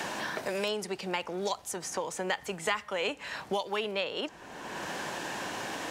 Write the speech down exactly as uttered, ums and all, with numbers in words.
It means we can make lots of sauce, and that's exactly what we need.